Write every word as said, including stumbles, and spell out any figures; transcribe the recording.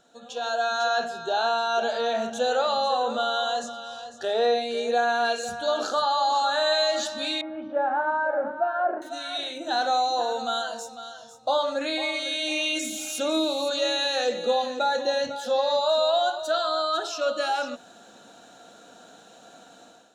کرت در احترام است، غیر از تو خواهش پیش هر فردی حرام است. عمری سوی گنبد تو تا شدم،